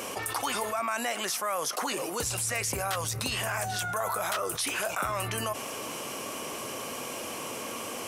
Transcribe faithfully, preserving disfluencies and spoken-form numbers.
Quick, why my necklace froze? Quick, with some sexy hoes. Get, I just broke a hoe chick. I don't do no.